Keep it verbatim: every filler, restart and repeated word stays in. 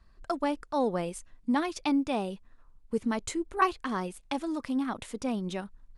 awake always, night and day, with my two bright eyes ever looking out for danger.